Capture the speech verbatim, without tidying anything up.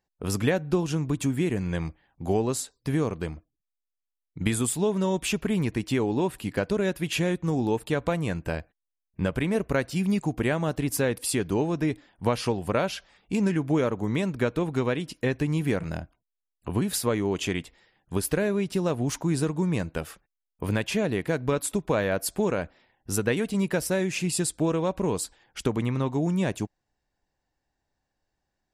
Взгляд должен быть уверенным, голос твердым. Безусловно, общеприняты те уловки, которые отвечают на уловки оппонента. Например, противник упрямо отрицает все доводы, вошел в раж и на любой аргумент готов говорить «это неверно». Вы, в свою очередь, выстраиваете ловушку из аргументов. Вначале, как бы отступая от спора, задаете не касающийся спора вопрос, чтобы немного унять